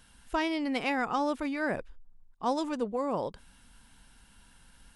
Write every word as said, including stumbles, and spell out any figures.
Find it in the air all over Europe, all over the world.